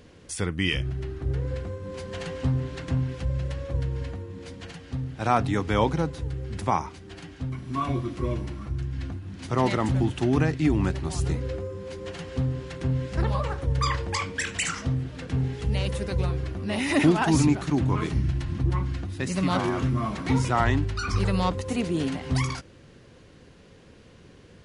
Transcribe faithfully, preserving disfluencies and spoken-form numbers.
Srbije. Radio Beograd dva. Malo da probam. Program kulture i umetnosti. Neću da gledam. Ne, kulturni krugovi. Festival, dizajn. Idemo opet tribine.